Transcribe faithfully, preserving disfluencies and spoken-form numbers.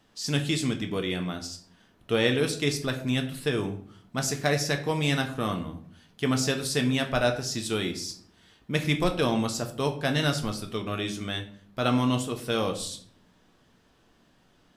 Συνοχίζουμε την πορεία μας. Το έλεος και η σπλαχνία του Θεού μας εχάρισε ακόμη ένα χρόνο και μας έδωσε μία παράταση ζωής. Μέχρι πότε όμως αυτό κανένας μας δεν το γνωρίζουμε, παρά μόνος ο Θεός.